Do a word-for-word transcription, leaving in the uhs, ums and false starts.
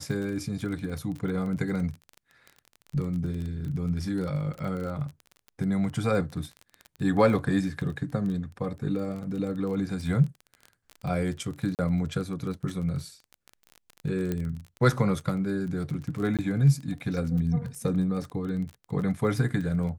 sede de cienciología supremamente grande, donde, donde sí ha, ha tenido muchos adeptos. E igual lo que dices, creo que también parte de la, de la globalización ha hecho que ya muchas otras personas eh, pues conozcan de, de otro tipo de religiones y que las mismas, estas mismas cobren, cobren fuerza y que ya no